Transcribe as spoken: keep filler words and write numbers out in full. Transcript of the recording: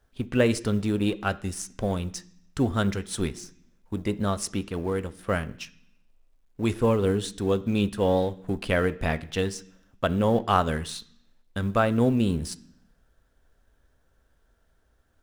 He placed on duty at this point two hundred Swiss, who did not speak a word of French, with orders to admit all who carried packages, but no others, and by no means